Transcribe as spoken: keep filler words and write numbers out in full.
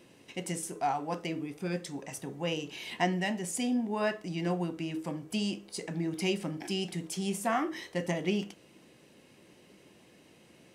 It is uh, what they refer to as the way. And then the same word, you know, will be from D, to, mutate from D to T sound, the tarik.